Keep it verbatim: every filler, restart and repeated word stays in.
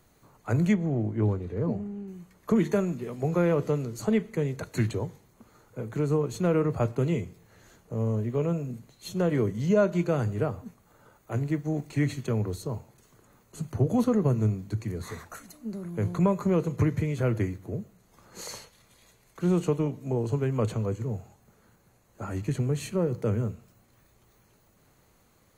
안기부 요원이래요. 음. 그럼 일단 뭔가의 어떤 선입견이 딱 들죠. 그래서 시나리오를 봤더니 어, 이거는 시나리오 이야기가 아니라 안기부 기획실장으로서 무슨 보고서를 받는 느낌이었어요. 그 정도로. 네, 그만큼의 어떤 브리핑이 잘 돼 있고. 그래서 저도 뭐 선배님 마찬가지로 야, 이게 정말 실화였다면